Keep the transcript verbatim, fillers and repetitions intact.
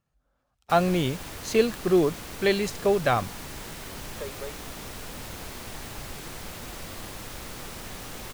आंनि silk route प्लेलिस्टखौ दाम।